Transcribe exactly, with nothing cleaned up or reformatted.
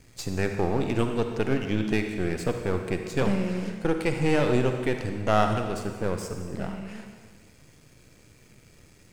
지내고 이런 것들을 유대교에서 배웠겠죠. 네. 그렇게 해야 의롭게 된다 하는 것을 배웠습니다. 네.